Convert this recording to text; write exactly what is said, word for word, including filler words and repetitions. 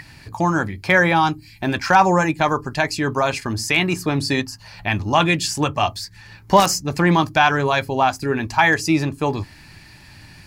the corner of your carry-on, and the Travel Ready cover protects your brush from sandy swimsuits and luggage slip-ups. Plus, the three month battery life will last through an entire season filled with